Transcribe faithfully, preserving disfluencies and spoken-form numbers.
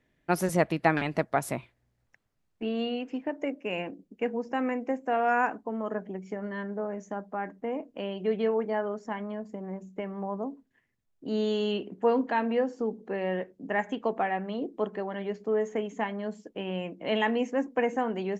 No sé si a ti también te pase. Sí, fíjate que, que justamente estaba como reflexionando esa parte. Eh, yo llevo ya dos años en este modo y fue un cambio súper drástico para mí porque, bueno, yo estuve seis años eh, en la misma empresa donde yo